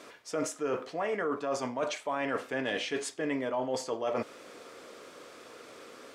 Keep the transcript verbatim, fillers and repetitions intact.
Since the planer does a much finer finish, it's spinning at almost eleven